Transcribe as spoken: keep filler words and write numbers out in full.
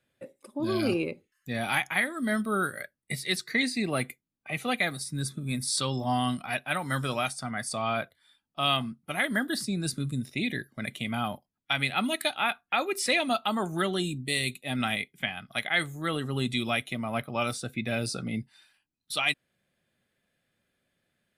Totally. Yeah, yeah I, I remember, it's it's crazy, like, I feel like I haven't seen this movie in so long. I, I don't remember the last time I saw it. Um, but I remember seeing this movie in the theater when it came out. I mean, I'm like, a, I, I would say I'm a, I'm a really big M. Night fan. Like, I really, really do like him. I like a lot of stuff he does. I mean, so I